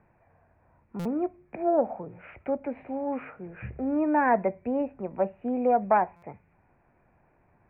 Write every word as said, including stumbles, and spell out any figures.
Мне похуй, что ты слушаешь. Не надо песни Василия Басты.